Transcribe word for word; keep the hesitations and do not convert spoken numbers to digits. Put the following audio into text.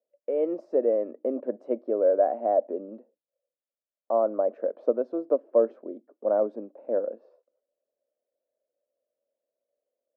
incident in particular that happened on my trip. So this was the first week when I was in Paris.